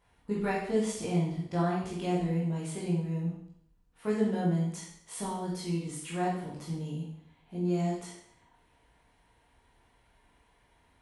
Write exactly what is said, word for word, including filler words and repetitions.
We breakfast and dine together in my sitting room. For the moment, solitude is dreadful to me, and yet